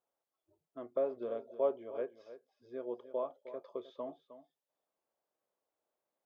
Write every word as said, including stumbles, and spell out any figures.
Impasse de la Croix du Retz, zéro trois, quatre cents